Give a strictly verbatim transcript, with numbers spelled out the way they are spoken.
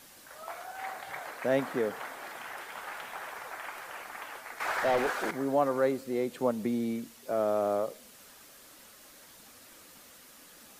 Thank you. Uh, we want to raise the H one B uh,